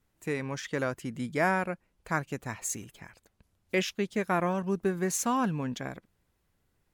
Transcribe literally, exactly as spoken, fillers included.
مشکلاتی دیگر ترک تحصیل کرد. عشقی که قرار بود به وصال منجر